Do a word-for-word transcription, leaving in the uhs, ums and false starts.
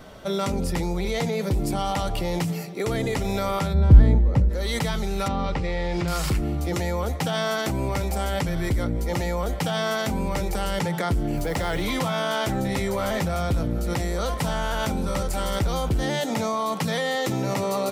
A long thing, we ain't even talking. You ain't even online, but girl, you got me logged in. Uh, give me one time, one time, baby girl. Give me one time, one time. Make a, make a rewind, rewind all up to the old times, old times. Don't play, no play, no.